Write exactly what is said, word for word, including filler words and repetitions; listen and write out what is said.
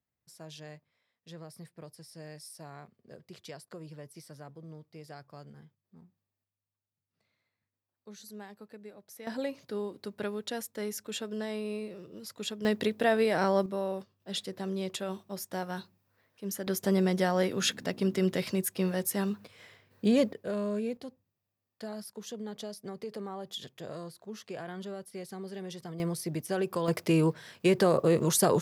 sa, že, že vlastne v procese sa tých čiastkových vecí sa zabudnú tie základné. No. Už sme ako keby obsiahli tú, tú prvú časť tej skúšobnej, skúšobnej prípravy, alebo ešte tam niečo ostáva, kým sa dostaneme ďalej už k takým tým technickým veciam? Je, je to tá skúšobná časť, no tieto malé č- č- skúšky, aranžovacie, samozrejme, že tam nemusí byť celý kolektív. Je to, už sa, už